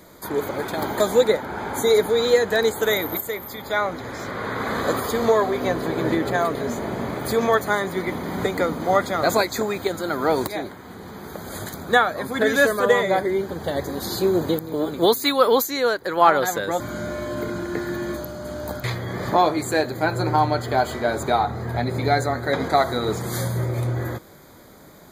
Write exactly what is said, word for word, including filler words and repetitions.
with our challenge. Because look at, see, if we eat at Denny's today, we save two challenges. That's two more weekends we can do challenges. Two more times we can think of more challenges. That's like two weekends in a row, too. Yeah. Now, if I'm we do this sure my today, mom got her income tax and she will give me money. We'll see what we'll see what Eduardo says. Oh, he said depends on how much cash you guys got, and if you guys aren't craving tacos.